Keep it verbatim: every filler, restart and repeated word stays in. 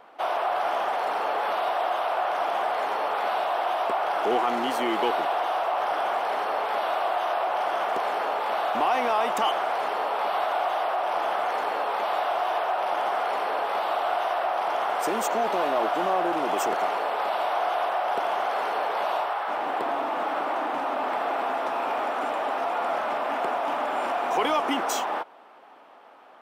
後半にじゅうごふん、前が空いた。選手交代が行われるのでしょうか。これはピンチ。